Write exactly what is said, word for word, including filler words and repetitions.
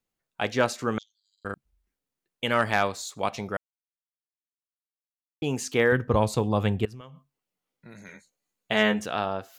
I just remember in our house watching Gra- being scared, but also loving Gizmo. Mm-hmm. And uh,